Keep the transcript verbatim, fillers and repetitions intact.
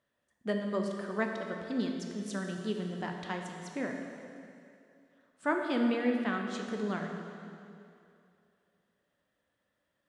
than the most correct of opinions concerning even the baptizing Spirit. From him Mary found she could learn.